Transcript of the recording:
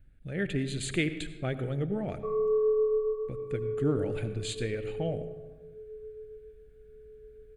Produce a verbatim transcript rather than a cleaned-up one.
Laertes escaped by going abroad, but the girl had to stay at home.